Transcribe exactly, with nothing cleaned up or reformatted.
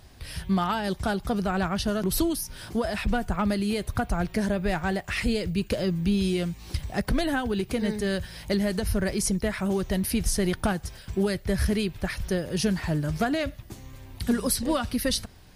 مع إلقاء القبض على عشرات لصوص وإحباط عمليات قطع الكهرباء على أحياء بأكملها، واللي كانت م. الهدف الرئيسي متاعها هو تنفيذ سرقات وتخريب تحت جنح الظلام. الأسبوع كيفاش